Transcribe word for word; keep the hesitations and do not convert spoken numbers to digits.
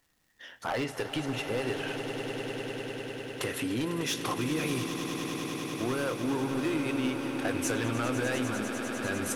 عايز تركيز مش قادر، كافيين مش طبيعي، و... ودي هنسلم النهارده ايمن هنسلم